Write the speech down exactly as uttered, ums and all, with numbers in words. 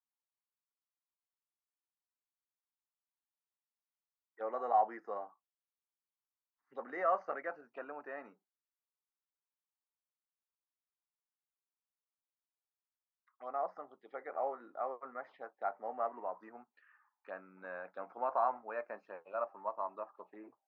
يا ولاد العبيطة. طب ليه أصلًا رجعتوا تتكلموا تاني؟ هو أنا أصلًا كنت فاكر أول أول مشهد ساعة ما هُم قابلوا بعضيهم، كان كان في مطعم وهي كانت شغالة في المطعم ده في كافيه.